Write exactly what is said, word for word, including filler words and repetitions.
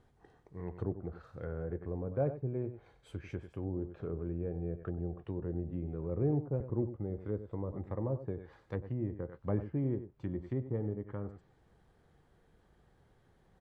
крупных рекламодателей, существует влияние конъюнктуры медийного рынка, крупные средства информации, такие как большие телесети американские,